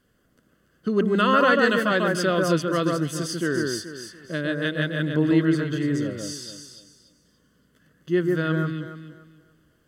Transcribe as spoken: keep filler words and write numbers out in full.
who would, who would not, not identify, identify themselves, themselves as brothers and sisters and, and, and, and, and believers in Jesus. Give them